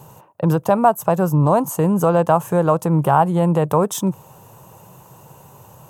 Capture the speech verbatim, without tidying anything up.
Im September zweitausendneunzehn soll er dafür laut dem Guardian der deutschen